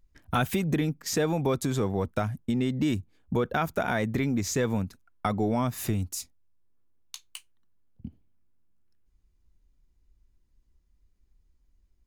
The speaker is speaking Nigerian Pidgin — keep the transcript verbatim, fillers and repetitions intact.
I fit drink seven bottles of water in a day, but after I drink the seventh, I go wan faint.